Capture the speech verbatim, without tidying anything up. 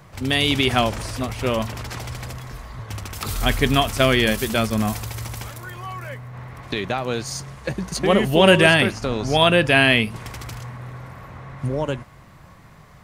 maybe helps. Not sure. I could not tell you if it does or not. Dude, that was what, what a day. Crystals. What a day. What a